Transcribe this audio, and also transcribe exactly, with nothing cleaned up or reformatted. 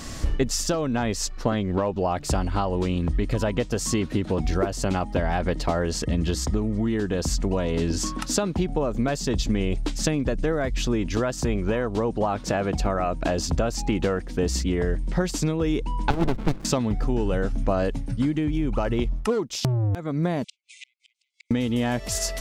It's so nice playing Roblox on Halloween because I get to see people dressing up their avatars in just the weirdest ways. Some people have messaged me saying that they're actually dressing their Roblox avatar up as Dusty Dirk this year. Personally, I would have picked someone cooler, but you do you, buddy. Booch! I have a match. Maniacs.